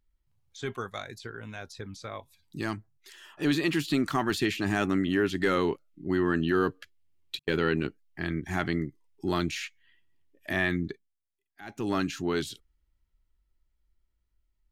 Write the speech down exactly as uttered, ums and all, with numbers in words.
supervisor, and that's himself. Yeah. It was an interesting conversation I had with them years ago. We were in Europe together and, and having lunch. And at the lunch was